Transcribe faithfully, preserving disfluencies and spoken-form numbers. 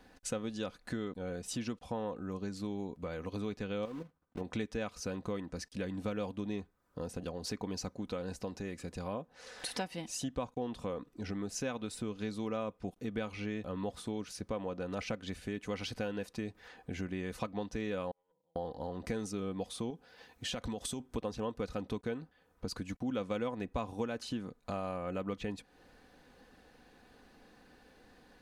Ça veut dire que euh, si je prends le réseau, bah, le réseau Ethereum, donc l'Ether c'est un coin parce qu'il a une valeur donnée, hein, c'est-à-dire on sait combien ça coûte à l'instant T, et cetera. Tout à fait. Si par contre je me sers de ce réseau-là pour héberger un morceau, je sais pas moi, d'un achat que j'ai fait, tu vois, j'achète un N F T, je l'ai fragmenté en, en, en quinze morceaux, et chaque morceau potentiellement peut être un token, parce que du coup la valeur n'est pas relative à la blockchain.